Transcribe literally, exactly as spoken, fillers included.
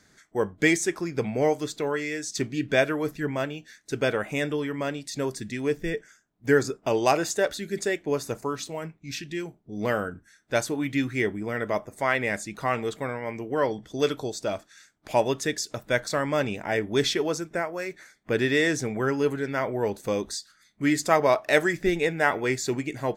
where basically the moral of the story is to be better with your money, to better handle your money, to know what to do with it. There's a lot of steps you can take, but what's the first one you should do? Learn. That's what we do here. We learn about the finance, the economy, what's going on around the world, political stuff. Politics affects our money. I wish it wasn't that way, but it is, and we're living in that world, folks. We just talk about everything in that way so we can help